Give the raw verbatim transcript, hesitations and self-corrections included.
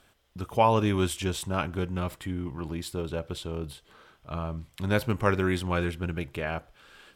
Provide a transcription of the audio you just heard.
the quality was just not good enough to release those episodes. Um, and that's been part of the reason why there's been a big gap.